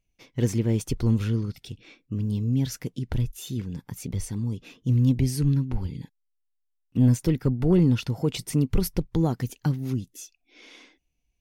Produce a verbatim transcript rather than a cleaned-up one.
разливаясь теплом в желудке. Мне мерзко и противно от себя самой, и мне безумно больно. Настолько больно, что хочется не просто плакать, а выть.